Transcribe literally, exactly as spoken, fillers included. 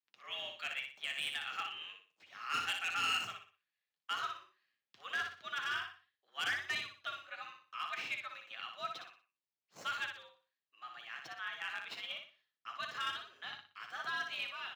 Broker इत्यनेन अहं व्याहतः आसम्। अहं पुनः पुनः वरण्डयुक्तं गृहम् आवश्यकमिति अवोचम्। सः तु मम याचनायाः विषये अवधानं न अददादेव।